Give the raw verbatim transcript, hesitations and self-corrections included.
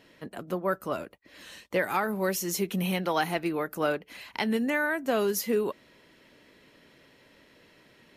of the workload. There are horses who can handle a heavy workload, and then there are those who